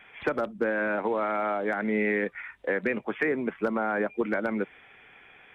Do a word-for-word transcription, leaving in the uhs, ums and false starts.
السبب هو يعني بين قوسين مثل ما يقول الإعلام